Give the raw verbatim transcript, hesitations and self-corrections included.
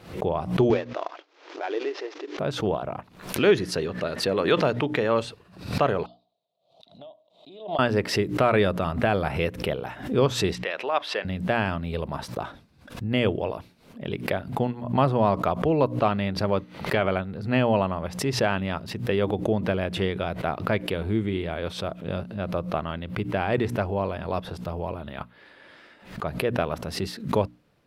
verkkoa tuetaan välillisesti tai suoraan. Löysit sä jotain, että siellä on jotain tukea olisi tarjolla? No ilmaiseksi tarjotaan tällä hetkellä. Jos siis teet lapsen, niin tää on ilmasta. Neuvola. Eli kun masu alkaa pullottaa, niin sä voit kävellä neuvolan ovesta sisään ja sitten joku kuuntelee ja tsiikaa, että kaikki on hyviä ja, jossa, ja, ja tota noin, niin pitää edistää huolen ja lapsesta huolen ja kaikkea tällaista. Siis